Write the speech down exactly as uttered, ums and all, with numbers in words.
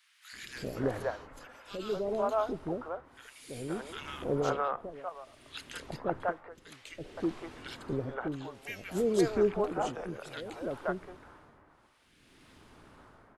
يعني المباراة بكرة يعني أنا أتأكد أكيد إنها تكون مين يشوفها لكن